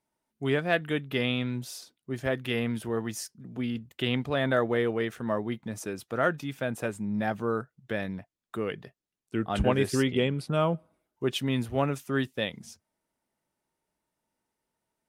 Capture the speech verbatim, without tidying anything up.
We have had good games. We've had games where we we game planned our way away from our weaknesses, but our defense has never been good. Through twenty-three games now, which means one of three things.